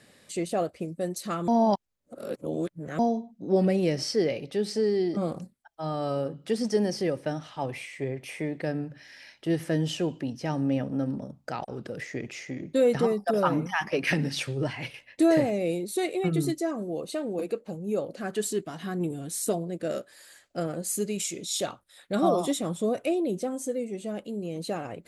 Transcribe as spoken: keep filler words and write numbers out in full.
学校的评分差吗？哦，呃，我哦，我们也是哎、欸，就是、嗯、呃，就是真的是有分好学区跟就是分数比较没有那么高的学区，对对然后那个房对。价可以看得出来。对，对，所以因为就是嗯这样我，像我一个朋友，他就是把他女儿送那个呃私立学校，然后我就哦想说，哎，你这样私立学校一年下来，